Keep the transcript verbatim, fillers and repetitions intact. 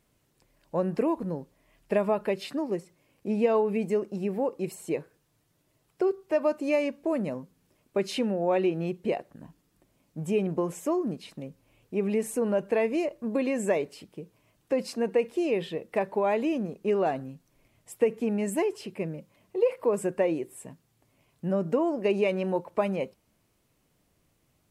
Он дрогнул, трава качнулась, и я увидел его и всех. Тут-то вот я и понял, почему у оленей пятна. День был солнечный, и в лесу на траве были зайчики, точно такие же, как у оленей и ланей. С такими зайчиками легко затаиться. Но долго я не мог понять,